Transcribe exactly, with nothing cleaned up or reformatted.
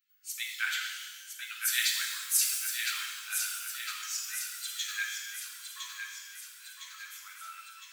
Speak better. Speak pronunciation.